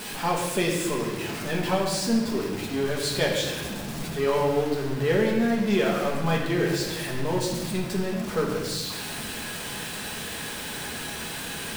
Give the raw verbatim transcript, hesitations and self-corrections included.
how faithfully and how simply you have sketched the old and daring idea of my dearest and most intimate purpose.